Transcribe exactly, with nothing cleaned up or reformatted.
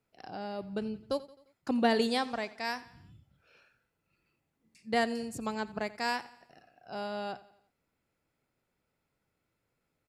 uh, bentuk kembalinya mereka dan semangat mereka uh,